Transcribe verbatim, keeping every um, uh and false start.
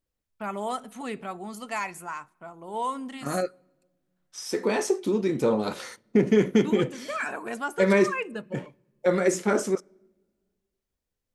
Pra Lon- Fui para alguns lugares lá, para Ah, Londres, você conhece tudo então lá. tudo. Não, eu conheço É bastante mais, coisa, pô. é mais fácil